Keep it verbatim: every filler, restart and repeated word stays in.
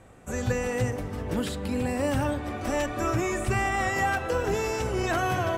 मुश्किलें हल है तू ही से या तू ही हो।